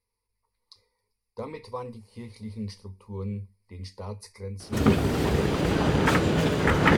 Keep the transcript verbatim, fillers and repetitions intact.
Damit waren die kirchlichen Strukturen den Staatsgrenzen